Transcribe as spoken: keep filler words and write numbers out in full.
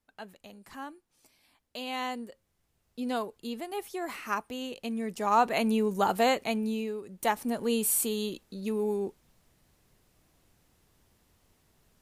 of income. And, you know, even if you're happy in your job and you love it and you definitely see you